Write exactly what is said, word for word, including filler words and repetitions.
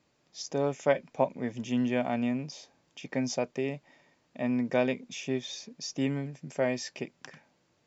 Stir Fried Pork with Ginger Onions Chicken Satay and Garlic Chives Steamed Rice Cake